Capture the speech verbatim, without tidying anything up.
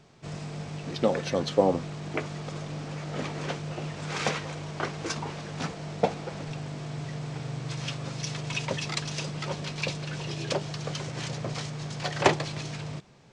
It's not a transformer.